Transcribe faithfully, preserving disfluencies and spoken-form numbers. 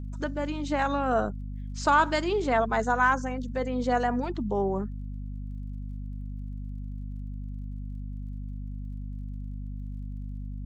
da berinjela, só a berinjela, mas a lasanha de berinjela é muito boa.